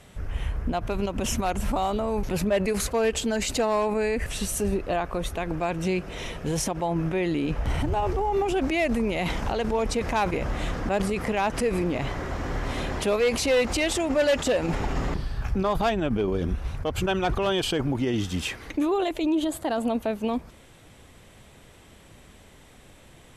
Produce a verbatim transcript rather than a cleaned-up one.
Na pewno bez smartfonów, bez mediów społecznościowych. Wszyscy jakoś tak bardziej ze sobą byli. No było może biednie, ale było ciekawie, bardziej kreatywnie. Człowiek się cieszył byle czym. No fajne były, bo przynajmniej na kolonie człowiek mógł jeździć. Było lepiej niż jest teraz na pewno.